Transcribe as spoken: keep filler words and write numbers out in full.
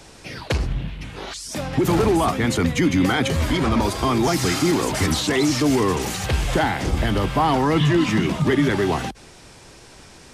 With a little luck and some juju magic, even the most unlikely hero can save the world. Tag and the power of juju. Rated everyone.